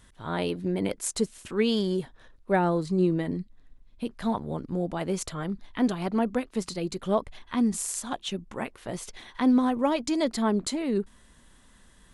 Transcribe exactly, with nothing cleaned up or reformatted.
Five minutes to three, growled Newman. It can't want more by this time, and I had my breakfast at eight o'clock, and such a breakfast, and my right dinner time too.